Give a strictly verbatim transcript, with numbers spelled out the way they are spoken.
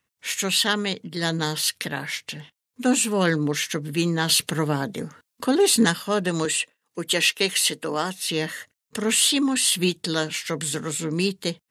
що саме для нас краще. Дозвольмо, щоб він нас провадив. Коли знаходимось у тяжких ситуаціях, просімо світла, щоб зрозуміти,